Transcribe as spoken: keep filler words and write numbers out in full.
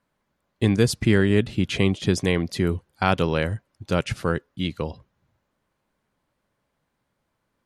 In this period he changed his name to Adelaer, Dutch for eagle.